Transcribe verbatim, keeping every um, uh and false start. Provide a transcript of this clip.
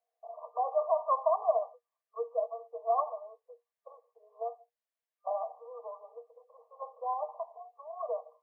Mas eu compreendo, porque a gente realmente precisa é, desenvolver isso e precisa criar essa cultura